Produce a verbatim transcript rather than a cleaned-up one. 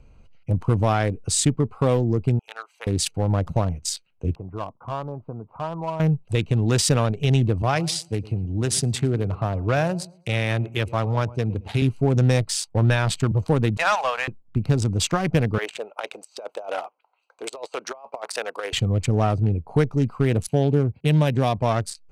and provide a super pro looking interface for my clients. They can drop comments in the timeline. They can listen on any device. They can listen to it in high res. And if I want them to pay for the mix or master before they download it, because of the Stripe integration, I can set that up. There's also Dropbox integration, which allows me to quickly create a folder in my Dropbox,